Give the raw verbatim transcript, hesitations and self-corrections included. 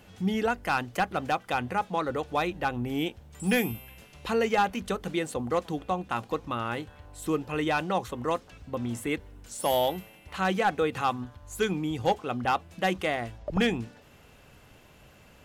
มีหลักการจัดลำดับการรับมรดกไว้ดังนี้ หนึ่ง. ภรรยาที่จดทะเบียนสมรสถูกต้องตามกฎหมายส่วนภรรยานอกสมรสบ่มีสิทธิ์ สอง. ทายาทโดยธรรมซึ่งมีหกลำดับได้แก่ หนึ่ง